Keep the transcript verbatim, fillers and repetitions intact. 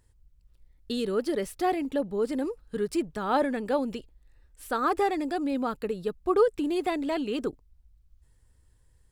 ఈ రోజు రెస్టారెంట్లో భోజనం రుచి దారుణంగా ఉంది. సాధారణంగా మేము అక్కడ ఎప్పుడూ తినేదానిలా లేదు.